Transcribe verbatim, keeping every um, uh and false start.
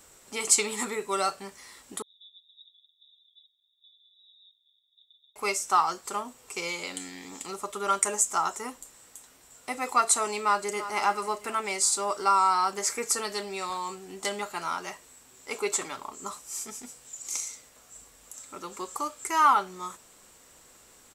diecimila virgola due. Quest'altro che mh, l'ho fatto durante l'estate, e poi qua c'è un'immagine, eh, avevo appena messo la descrizione del mio, del mio canale, e qui c'è mio nonno. Vado un po' con calma.